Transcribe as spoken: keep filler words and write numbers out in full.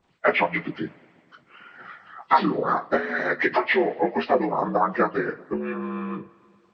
Eh, ciao a tutti. Allora, eh, ti faccio questa domanda anche a te. Mm.